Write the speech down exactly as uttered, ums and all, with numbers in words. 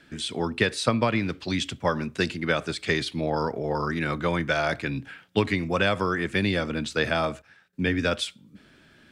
or get somebody in the police department thinking about this case more, or, you know, going back and looking whatever, if any evidence they have, maybe that's